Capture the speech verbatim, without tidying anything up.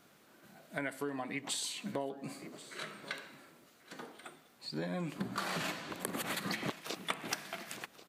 enough room on each bolt. So then